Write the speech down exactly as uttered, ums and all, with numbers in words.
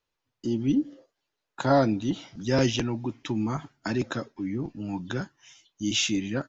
Ibi kandi byaje no gutuma areka uyu mwuga yishyirira